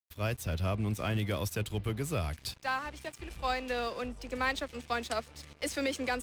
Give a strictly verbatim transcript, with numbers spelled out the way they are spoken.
Freizeit haben uns einige aus der Truppe gesagt. Da habe ich ganz viele Freunde und die Gemeinschaft und Freundschaft ist für mich ein ganz